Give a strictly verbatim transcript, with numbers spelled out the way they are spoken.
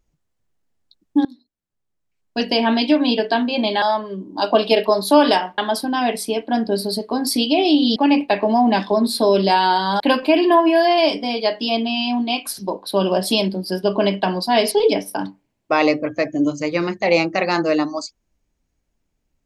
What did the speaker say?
Pues déjame, yo miro también en a, a cualquier consola, Amazon, a ver si de pronto eso se consigue y conecta como a una consola. Creo que el novio de, de ella tiene un Xbox o algo así, entonces lo conectamos a eso y ya está. Vale, perfecto. Entonces yo me estaría encargando de la música.